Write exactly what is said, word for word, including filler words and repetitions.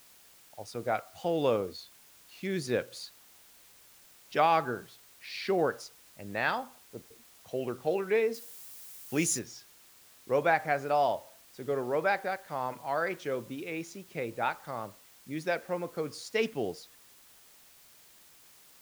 Also got polos, Q-zips, joggers, shorts, and now with colder, colder days, fleeces. Rhoback has it all. So go to rhoback dot com, R H O B A C K dot com. Use that promo code STAPLES